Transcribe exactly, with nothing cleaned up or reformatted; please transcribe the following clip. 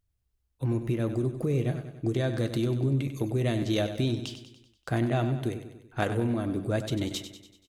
Omupiira gurikwera guri ahagati y'ogundi ogw'erangi ya pinki kandi aha mutwe hariho omwambi gwa kinekye.